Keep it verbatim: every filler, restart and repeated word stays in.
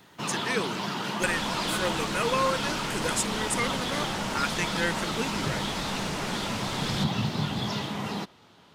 to deal with. But it, for LaMelo and them, because that's what we're talking about, I think they're completely right.